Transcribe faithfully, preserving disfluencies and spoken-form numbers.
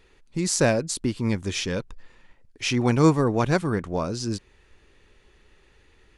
He said, speaking of the ship, "She went over whatever it was as